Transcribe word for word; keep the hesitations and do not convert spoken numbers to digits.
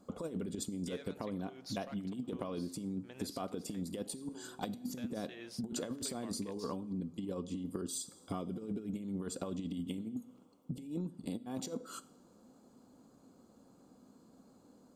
play, but it just means that they're probably not that unique. They're probably the team, the spot that teams get to. I do think that whichever side is lower owned in the B L G versus uh, the Billy Billy Gaming versus L G D Gaming game and matchup